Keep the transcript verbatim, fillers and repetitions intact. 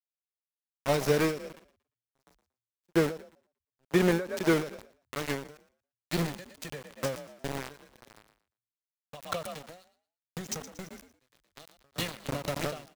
Azeri devlet, bir millet, iki devlet. Bir millet, iki devlet. Kafkas'ta birçok Türk